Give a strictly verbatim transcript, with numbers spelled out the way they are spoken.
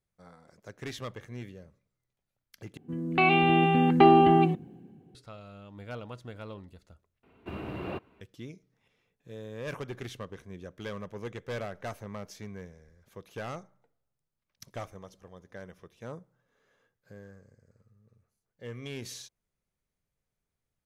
τα κρίσιμα παιχνίδια. Εκεί... Στα μεγάλα μάτς μεγαλώνουν και αυτά. Εκεί ε, έρχονται κρίσιμα παιχνίδια πλέον. Από εδώ και πέρα κάθε μάτς είναι φωτιά. Κάθε μάτς πραγματικά είναι φωτιά. Ε, εμείς